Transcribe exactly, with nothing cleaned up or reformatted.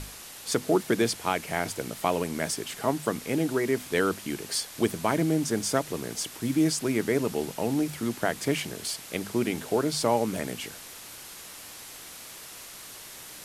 Support for this podcast and the following message come from Integrative Therapeutics, with vitamins and supplements previously available only through practitioners, including Cortisol Manager.